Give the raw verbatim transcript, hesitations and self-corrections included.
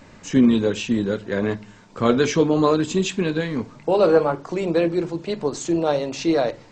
Sünniler, Şiiler yani kardeş olmamaları için hiçbir neden yok. All of them are clean, very beautiful people, Sunni and Shia.